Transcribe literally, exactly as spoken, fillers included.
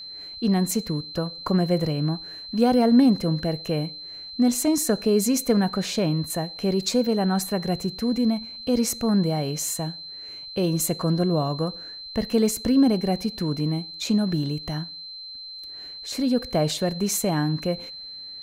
Innanzitutto, come vedremo, vi è realmente un perché, nel senso che esiste una coscienza che riceve la nostra gratitudine e risponde a essa, e in secondo luogo, perché l'esprimere gratitudine ci nobilita. Sri Yukteswar disse anche: